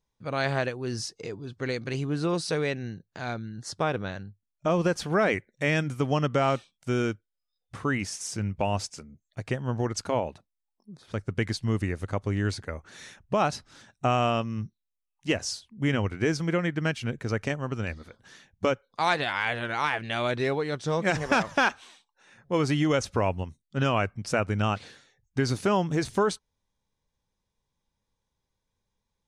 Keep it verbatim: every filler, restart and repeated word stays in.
but I heard it was it was brilliant. But he was also in um, Spider-Man. Oh, that's right. And the one about the priests in Boston. I can't remember what it's called. It's like the biggest movie of a couple of years ago. But um, yes, we know what it is, and we don't need to mention it because I can't remember the name of it. But I don't, I don't know. I have no idea what you're talking about. Well, it was a U S problem. No, I sadly not. There's a film. His first